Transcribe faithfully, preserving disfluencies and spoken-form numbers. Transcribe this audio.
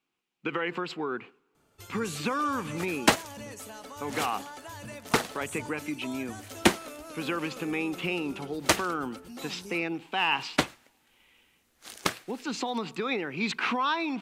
The very first word, preserve me, O God, for I take refuge in you. Preserve is to maintain, to hold firm, to stand fast. What's the psalmist doing there? He's crying